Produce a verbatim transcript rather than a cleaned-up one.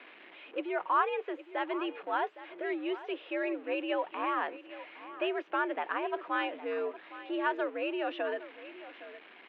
If your audience is seventy plus, they're used to hearing radio ads. They respond to that. I have a client who, he has a radio show that